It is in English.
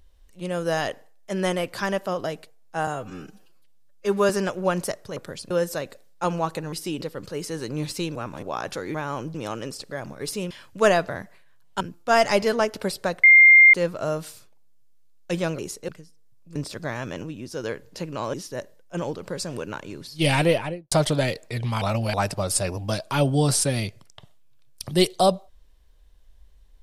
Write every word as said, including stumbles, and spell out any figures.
you know, that, and then it kind of felt like um, it wasn't one set play person. It was like, I'm walking and seeing different places and you're seeing me on my watch or you're around me on Instagram or you're seeing whatever. Um, but I did like the perspective of a young face because Instagram and we use other technologies that an older person would not use. Yeah, I didn't I didn't touch on that in my, I don't know what I liked about the segment, but I will say they up